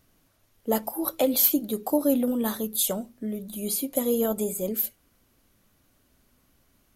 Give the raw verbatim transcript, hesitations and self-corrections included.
La cour elfique de Corellon l'Arrétian, le dieu supérieur des elfes.